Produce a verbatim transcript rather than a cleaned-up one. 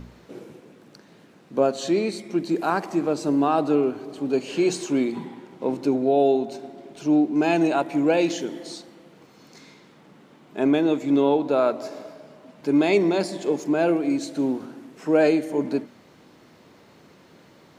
But she is pretty active as a mother through the history of the world, through many apparitions. And many of you know that the main message of Mary is to pray for the